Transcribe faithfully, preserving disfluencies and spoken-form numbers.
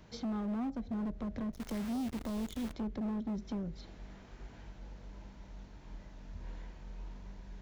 восемь алмазов, надо потратить один, и по очереди это можно сделать.